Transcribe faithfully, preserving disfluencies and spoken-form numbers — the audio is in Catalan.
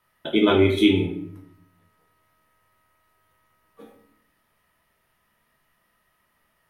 i la Virgínia.